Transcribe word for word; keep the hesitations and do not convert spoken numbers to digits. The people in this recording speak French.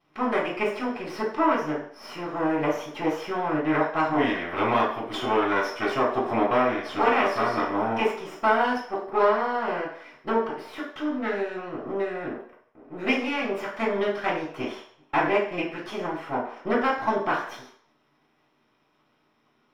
répondent à des questions qu'ils se posent sur euh, la situation euh, de leurs parents. Oui, vraiment à propos, sur la situation à proprement parler. Sur voilà, sur ça, qu'est-ce qui se passe, pourquoi. Euh, donc surtout ne, ne, veiller à une certaine neutralité avec les petits-enfants. Ne pas prendre parti.